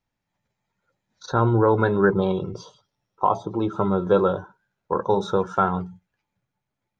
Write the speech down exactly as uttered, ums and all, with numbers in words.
Some Roman remains, possibly from a villa, were also found.